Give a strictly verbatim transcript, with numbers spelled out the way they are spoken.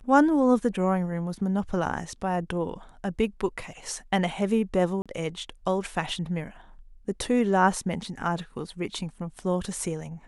One wall of the drawing room was monopolised by a door, a big bookcase, and a heavy bevel-edged, old-fashioned mirror, the two last-mentioned articles reaching from floor to ceiling.